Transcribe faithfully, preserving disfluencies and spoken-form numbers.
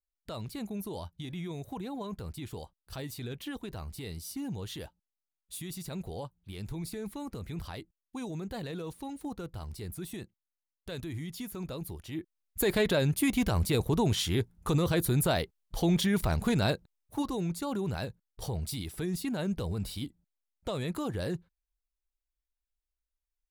党建工作也利用互联网等技术，开启了智慧党建新模式。学习强国、联通先锋等平台为我们带来了丰富的党建资讯，但对于基层党组织，在开展具体党建活动时，可能还存在通知反馈难、互动交流难、统计分析难等问题。党员个人